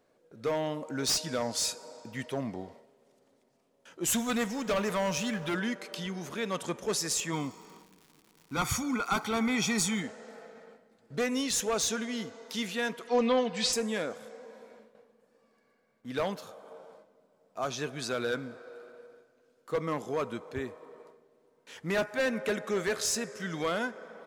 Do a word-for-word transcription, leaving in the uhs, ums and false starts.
dans le silence du tombeau. Souvenez-vous dans l'évangile de Luc qui ouvrait notre procession, la foule acclamait Jésus. Béni soit celui qui vient au nom du Seigneur. Il entre à Jérusalem comme un roi de paix. Mais à peine quelques versets plus loin,